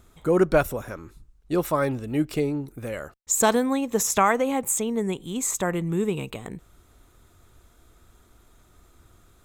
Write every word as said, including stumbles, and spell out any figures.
Go to Bethlehem. You'll find the new king there." Suddenly, the star they had seen in the east started moving again.